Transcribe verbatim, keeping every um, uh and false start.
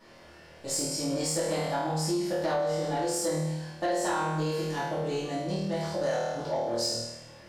We zien de minister Kendra Moussi vertelde journalisten dat het samenleving haar problemen niet met geweld moet oplossen.